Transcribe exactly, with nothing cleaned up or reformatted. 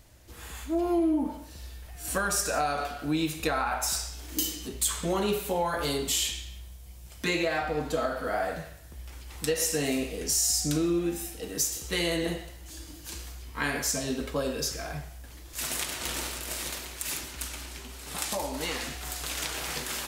Woo. First up, we've got the twenty-four inch Big Apple Dark Ride. This thing is smooth, it is thin. I'm excited to play this guy. Oh man.